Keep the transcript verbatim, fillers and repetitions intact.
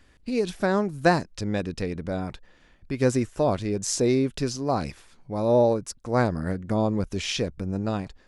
He had found that to meditate about, because he thought he had saved his life, while all its glamour had gone with the ship in the night.